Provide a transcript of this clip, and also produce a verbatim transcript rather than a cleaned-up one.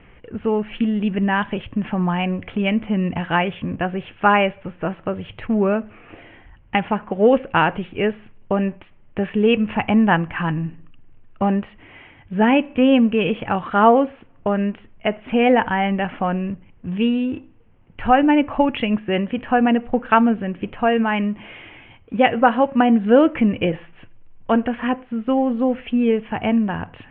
so viele liebe Nachrichten von meinen Klientinnen erreichen, dass ich weiß, dass das, was ich tue, einfach großartig ist und das Leben verändern kann. Und seitdem gehe ich auch raus und erzähle allen davon, wie toll meine Coachings sind, wie toll meine Programme sind, wie toll mein, ja überhaupt mein Wirken ist. Und das hat so, so viel verändert.